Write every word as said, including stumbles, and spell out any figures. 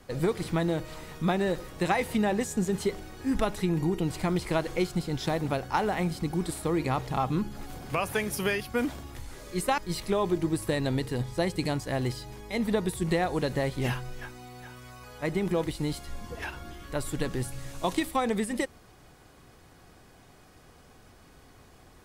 Wirklich, meine, meine drei Finalisten sind hier übertrieben gut und ich kann mich gerade echt nicht entscheiden, weil alle eigentlich eine gute Story gehabt haben. Was denkst du, wer ich bin? Ich sag, ich glaube, du bist da in der Mitte. Sag ich dir ganz ehrlich. Entweder bist du der oder der hier. Ja, ja, ja. Bei dem glaube ich nicht, ja. dass du der bist. Okay, Freunde, wir sind jetzt...